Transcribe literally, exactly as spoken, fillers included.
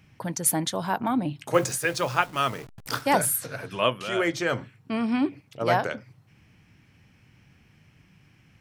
Quintessential hot mommy. Quintessential hot mommy. Yes. I'd love that. Q H M. Mm-hmm. I like yep. that.